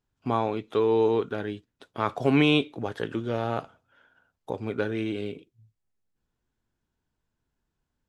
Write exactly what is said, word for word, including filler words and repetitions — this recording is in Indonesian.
Mau itu dari ah, komik, aku baca juga komik dari